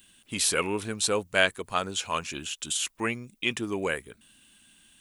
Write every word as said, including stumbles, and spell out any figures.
He settled himself back upon his haunches to spring into the wagon.